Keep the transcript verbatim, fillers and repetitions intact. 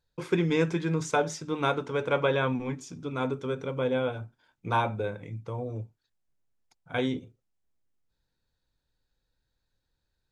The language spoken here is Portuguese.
sofrimento de não sabe se do nada tu vai trabalhar muito, se do nada tu vai trabalhar nada. Então, aí